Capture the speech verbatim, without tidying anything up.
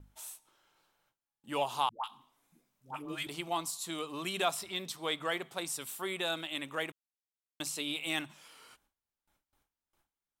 your heart. I believe he wants to lead us into a greater place of freedom and a greater intimacy. And